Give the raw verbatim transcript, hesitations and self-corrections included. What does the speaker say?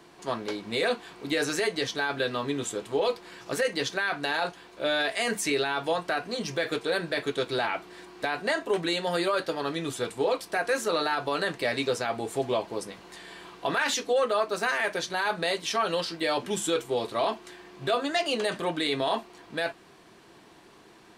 hatvannégynél, ugye ez az egyes láb lenne, a mínusz öt volt, az egyes lábnál uh, en cé láb van, tehát nincs bekötő, nem bekötött láb. Tehát nem probléma, hogy rajta van a mínusz öt volt, tehát ezzel a lábbal nem kell igazából foglalkozni. A másik oldalt az á hetes láb megy sajnos ugye a plusz öt voltra, de ami megint nem probléma, mert